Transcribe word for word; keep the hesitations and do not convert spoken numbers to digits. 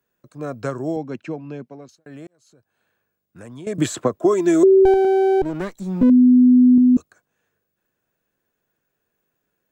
Окна дорога, темная полоса леса, на небе спокойная луна и